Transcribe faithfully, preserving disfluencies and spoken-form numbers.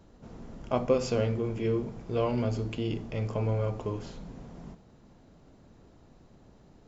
Upper Serangoon View Lorong Marzuki and Commonwealth Close